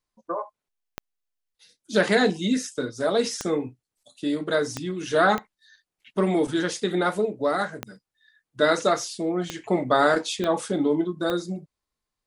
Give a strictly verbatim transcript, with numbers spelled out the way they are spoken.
Já realistas, elas são, porque o Brasil já promoveu, já esteve na vanguarda das ações de combate ao fenômeno das